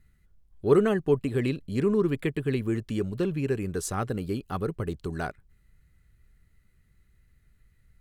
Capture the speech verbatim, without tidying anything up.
ஒருநாள் போட்டிகளில் இருநூறு விக்கெட்டுகளை வீழ்த்திய முதல் வீரர் என்ற சாதனையை அவர் படைத்துள்ளார்.